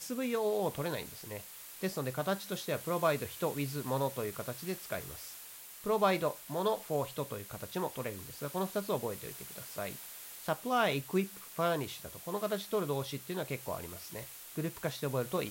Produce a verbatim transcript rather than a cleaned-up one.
エスブイオーオー を取れないんですね。ですので、形としては provide 人 with 物という形で使います。provide 物 for 人という形も取れるんですが、このふたつを覚えておいてください。supply, equip, furnish だと、この形取る動詞っていうのは結構ありますね。グループ化して覚えるといい